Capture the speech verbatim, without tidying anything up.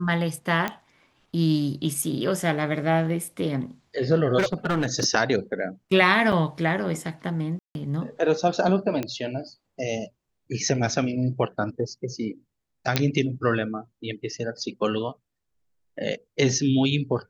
malestar y, y sí, o sea, la verdad, este, Es doloroso, pero necesario, creo. claro, claro, exactamente, ¿no? Pero, ¿sabes? Algo que mencionas, eh, y se me hace a mí muy importante, es que si alguien tiene un problema y empieza a ir al psicólogo, eh, es muy importante